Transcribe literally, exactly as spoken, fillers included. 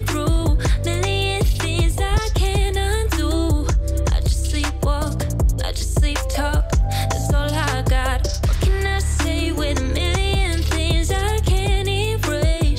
through. Million things I can't undo. I just sleepwalk, I just sleep talk. That's all I got. What can I say with a million things I can't erase?